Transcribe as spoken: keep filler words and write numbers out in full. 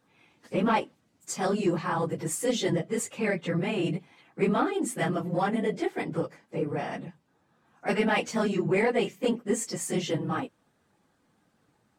They might tell you how the decision that this character made reminds them of one in a different book they read. Or they might tell you where they think this decision might